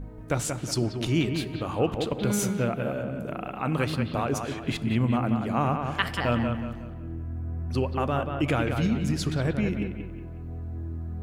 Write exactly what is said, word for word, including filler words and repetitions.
das so geht überhaupt, ob das äh, äh, anrechenbar ist. Ich nehme mal an, ja. Ach klar. Ähm, so, aber egal wie, sie ist total happy.